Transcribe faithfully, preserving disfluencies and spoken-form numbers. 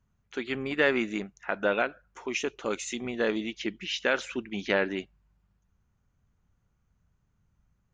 تو که میدویدی، حداقل پشت تاکسی میدویدی که بیشتر سود میکردی.